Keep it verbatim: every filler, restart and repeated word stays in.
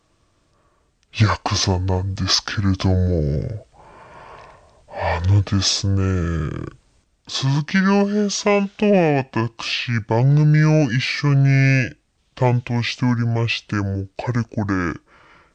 ヤクザなんですけれども、あのですね、鈴木亮平さんとは私、番組を一緒に担当しておりまして、もうかれこれ